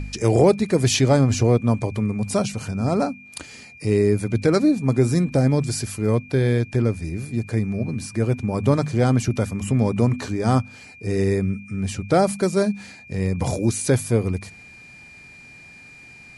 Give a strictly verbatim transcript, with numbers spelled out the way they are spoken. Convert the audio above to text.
אירוטיקה ושירה עם המשוררת נועם פרטון במוצ"ש וכן הלאה. ובתל אביב, מגזין טיימאוט וספריות תל אביב יקיימו במסגרת מועדון הקריאה המשותף. הם עשו מועדון קריאה משותף כזה, בחרו ספר